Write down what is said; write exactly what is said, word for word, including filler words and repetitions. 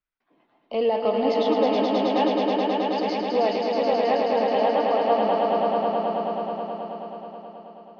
En la cornisa superior central se sitúa el escudo real flanqueado por dos marcos.